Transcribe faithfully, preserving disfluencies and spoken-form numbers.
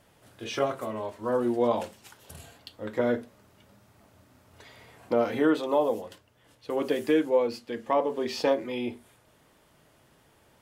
the shotgun off very well. Okay. Now here's another one. So what they did was they probably sent me